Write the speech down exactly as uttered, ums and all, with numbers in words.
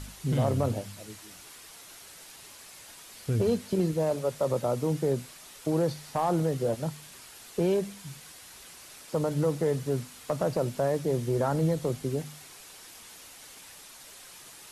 Normal है सारी चीज। एक चीज मैं अलबत्ता बता दूं कि पूरे साल में जो है ना, एक समझ लो कि जो पता चलता है कि वीरानियत होती है